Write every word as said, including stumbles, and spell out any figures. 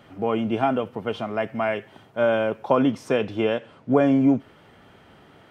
but in the hand of profession, like my uh, colleague said here, when you